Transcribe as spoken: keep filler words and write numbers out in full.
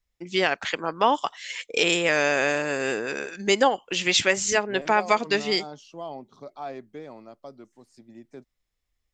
une vie après ma mort. Et euh, mais non, je vais choisir ne Mais pas là, avoir de on a vie. un choix entre A et B, on n'a pas de possibilité.